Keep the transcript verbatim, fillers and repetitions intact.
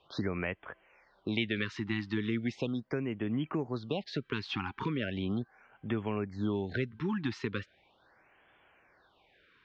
kilomètres. Les deux Mercedes de Lewis Hamilton et de Nico Rosberg se placent sur la première ligne, devant le duo Red Bull de Sébastien